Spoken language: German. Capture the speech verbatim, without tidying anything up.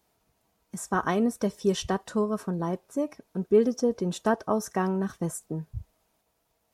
Es war eines der vier Stadttore von Leipzig und bildete den Stadtausgang nach Westen.